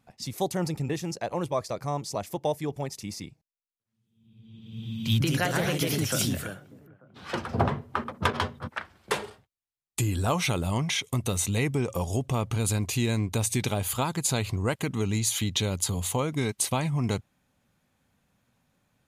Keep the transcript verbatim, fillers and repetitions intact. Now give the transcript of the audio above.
See full terms and conditions at ownersbox.com slash footballfuelpoints.tc. Die Detektive. Die Lauscher Lounge und das Label Europa präsentieren das die drei Fragezeichen Record Release Feature zur Folge zweihundert.